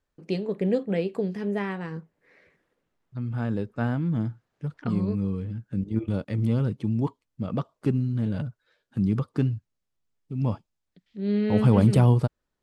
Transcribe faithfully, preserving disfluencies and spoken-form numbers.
tiếng của cái nước đấy cùng tham gia vào. Năm hai lẻ tám hả? Rất Ờ, nhiều người hả? Hình như là em nhớ là Trung Quốc mà Bắc Kinh hay là hình như Bắc Kinh. Đúng rồi. Ủa hay Quảng ừm, Châu ta?